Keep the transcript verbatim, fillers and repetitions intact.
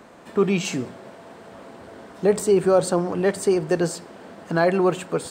to reach you. Let's say if you are some let's say if there is an idol worshippers